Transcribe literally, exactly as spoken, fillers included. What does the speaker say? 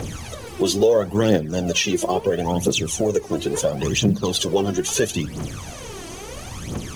Was Laura Graham, then the chief operating officer for the Clinton Foundation, close to one hundred fifty